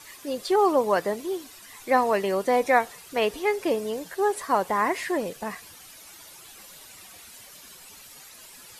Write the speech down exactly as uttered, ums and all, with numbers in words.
你救了我的命，让我留在这儿，每天给您割草打水吧。